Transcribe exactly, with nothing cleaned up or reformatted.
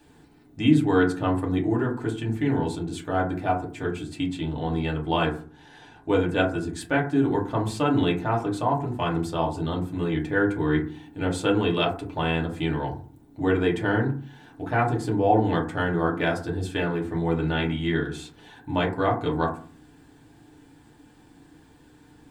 These words come from the Order of Christian Funerals and describe the Catholic Church's teaching on the end of life. Whether death is expected or comes suddenly, Catholics often find themselves in unfamiliar territory and are suddenly left to plan a funeral. Where do they turn? Well, Catholics in Baltimore have turned to our guest and his family for more than ninety years. Mike Ruck of Ruck